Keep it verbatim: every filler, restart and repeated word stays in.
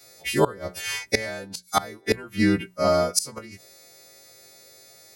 Peoria, and I interviewed uh, somebody